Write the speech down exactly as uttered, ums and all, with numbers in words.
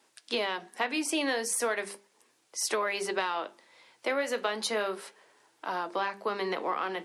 Yeah. Have you seen those sort of stories about, there was a bunch of uh, black women that were on a